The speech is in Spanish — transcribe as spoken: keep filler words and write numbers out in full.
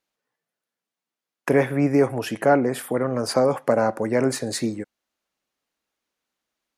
Tres vídeos musicales fueron lanzados para apoyar el sencillo.